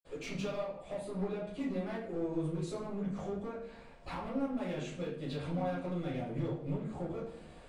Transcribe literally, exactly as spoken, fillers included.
tushunchalar hosil bo'lyaptiki, demak, O'zbekistonning mulk huquqi ta'minlanmagan shu paytgacha himoya qilinmagan. Yo'q, mulk huquqi